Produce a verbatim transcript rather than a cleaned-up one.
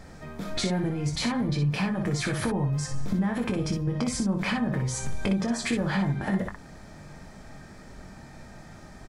Germany's challenging cannabis reforms, navigating medicinal cannabis, industrial hemp and